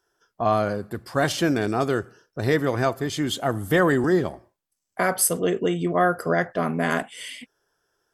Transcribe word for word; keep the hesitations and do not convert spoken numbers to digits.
uh, depression and other behavioral health issues are very real. Absolutely. You are correct on that.